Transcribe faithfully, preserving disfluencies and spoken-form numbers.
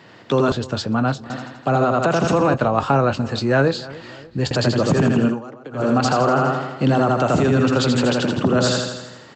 todas estas semanas para adaptar su forma de trabajar a las necesidades de esta situación en primer lugar, pero además ahora en la adaptación de nuestras infraestructuras